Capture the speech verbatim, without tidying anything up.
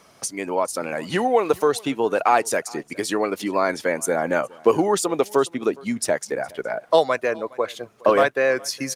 Into Watts Sunday Night. You were one of the first people that I texted because you're one of the few Lions fans that I know. But who were some of the first people that you texted after that? Oh, my dad, no question. Oh, yeah? My dad's, he's